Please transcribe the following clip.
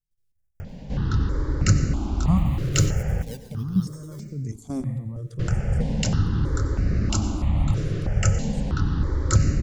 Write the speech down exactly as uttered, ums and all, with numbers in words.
हाँ, तो देखा है एक दो बार तो